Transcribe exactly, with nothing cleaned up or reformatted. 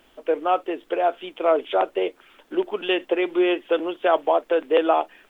atârnate spre a fi tranșate, lucrurile trebuie să nu se abată de la